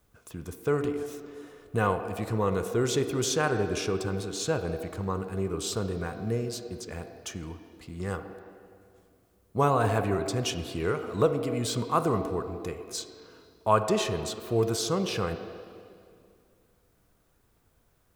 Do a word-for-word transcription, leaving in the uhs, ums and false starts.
through the thirtieth. Now, if you come on a Thursday through a Saturday, the showtime is at seven. If you come on any of those Sunday matinees, it's at two p.m. While I have your attention here, let me give you some other important dates. Auditions for the Sunshine